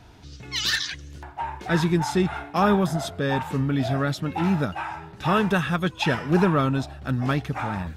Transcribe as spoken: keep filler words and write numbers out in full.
As you can see, I wasn't spared from Millie's harassment either. Time to have a chat with her owners and make a plan.